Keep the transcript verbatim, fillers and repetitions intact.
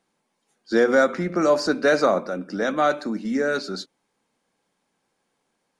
They were people of the desert and clamored to hear the story.